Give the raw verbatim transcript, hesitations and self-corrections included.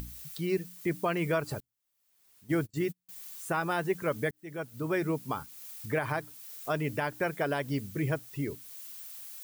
किर टिप्पणी गर्छन्, यो जित सामाजिक र व्यक्तिगत दुवै रूपमा ग्राहक अनि डाक्टरका लागि बृहत् थियो।